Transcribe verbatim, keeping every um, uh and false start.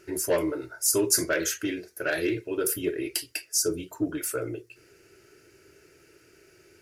Formen, so zum Beispiel drei- oder viereckig sowie kugelförmig.